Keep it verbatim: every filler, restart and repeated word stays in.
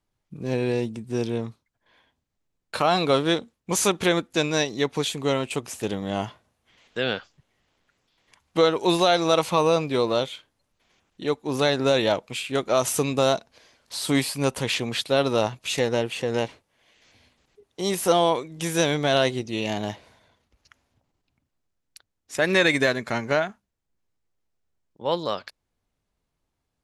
Nereye giderim? Kanka bir Mısır piramitlerine yapılışını görmeyi çok isterim ya. Değil mi? Böyle uzaylılara falan diyorlar. Yok uzaylılar yapmış. Yok aslında su üstünde taşımışlar da bir şeyler bir şeyler. İnsan o gizemi merak ediyor yani. Sen nereye giderdin kanka? Vallahi